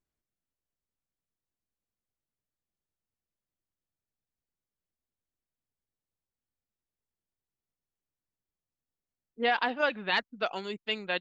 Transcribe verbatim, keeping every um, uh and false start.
Yeah, I feel like that's the only thing that